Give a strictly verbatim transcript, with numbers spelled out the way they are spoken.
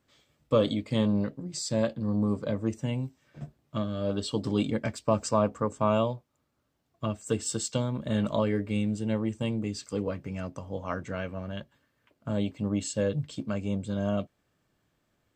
but you can reset and remove everything. Uh, this will delete your Xbox Live profile off the system and all your games and everything, basically wiping out the whole hard drive on it. Uh, you can reset and keep my games in app.